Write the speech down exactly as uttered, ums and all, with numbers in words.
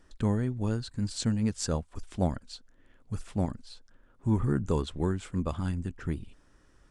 Dore was concerning itself with Florence, with Florence, who heard those words from behind the tree.